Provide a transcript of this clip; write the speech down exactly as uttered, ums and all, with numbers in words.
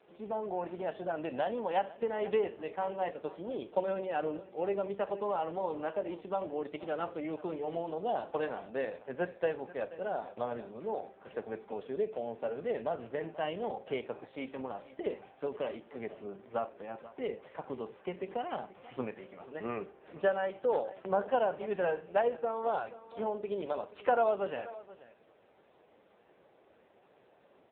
一番合理的な手段で何もやってないベースで考えたときに、この世にある俺が見たことのあるものの中で一番合理的だなというふうに思うのがこれなんで、絶対僕やったらマナリズムの特別講習でコンサルでまず全体の計画敷いてもらって、そこからいっかげつざっとやって角度つけてから進めていきますね、うん、じゃないと今から言うたらライズさんは基本的に今の力技じゃないですか。